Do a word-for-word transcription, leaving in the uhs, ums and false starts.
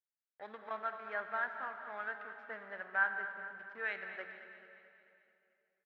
Onu bana bir yazarsan sonra çok sevinirim. Ben de çünkü bitiyor elimdeki.